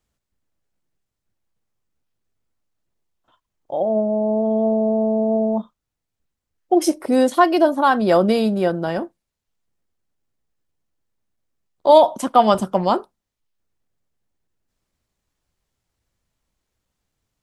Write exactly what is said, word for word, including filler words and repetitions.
어, 혹시 그 사귀던 사람이 연예인이었나요? 어, 잠깐만, 잠깐만.